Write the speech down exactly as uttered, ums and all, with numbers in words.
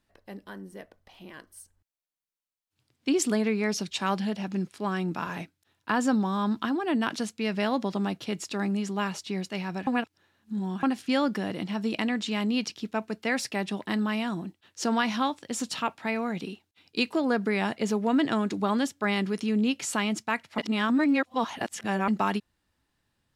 and unzip pants. These later years of childhood have been flying by. As a mom, I want to not just be available to my kids during these last years they have at home. I want to feel good and have the energy I need to keep up with their schedule and my own. So my health is a top priority. Equilibria is a woman-owned wellness brand with unique science-backed body.